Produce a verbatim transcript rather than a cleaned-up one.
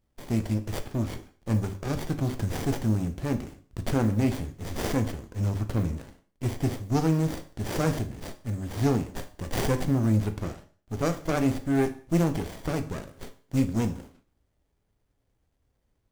thinking exclusive, and with obstacles consistently impending, determination is essential in overcoming them. It's this willingness, decisiveness, and resilience that sets Marines apart. With our fighting spirit, we don't just fight battles, we win them.